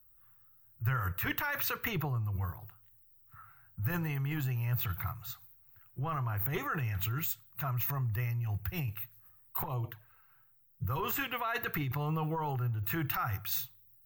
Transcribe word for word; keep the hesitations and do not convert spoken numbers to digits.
There are two types of people in the world. Then the amusing answer comes. One of my favorite answers comes from Daniel Pink. Quote, those who divide the people in the world into two types